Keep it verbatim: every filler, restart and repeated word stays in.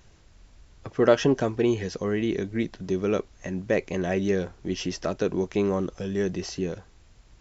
A production company has already agreed to develop and back an idea which he started working on earlier this year